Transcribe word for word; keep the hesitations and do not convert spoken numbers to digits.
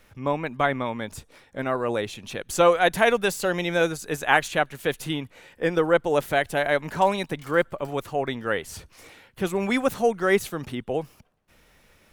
moment by moment in our relationship. So I titled this sermon, even though this is Acts chapter fifteen, in the ripple effect, I, I'm calling it the grip of withholding grace. Because when we withhold grace from people,